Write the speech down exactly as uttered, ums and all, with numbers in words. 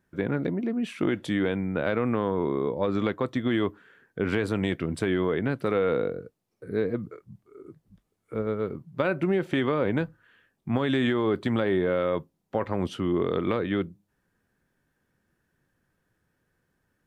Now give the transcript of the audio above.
Then let me let me show it to you, and I don't know हजुरलाई कतिको यो resonate हुन्छ यो हैन तर but do me a favor हैन मैले यो तिमीलाई पठाउँछु ल यो